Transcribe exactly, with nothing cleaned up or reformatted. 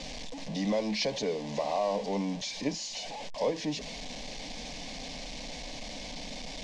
Die Manschette war und ist häufig